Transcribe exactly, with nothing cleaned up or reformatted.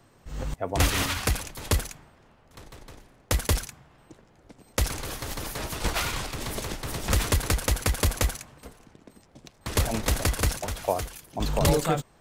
Yabancı. One squad. One squad.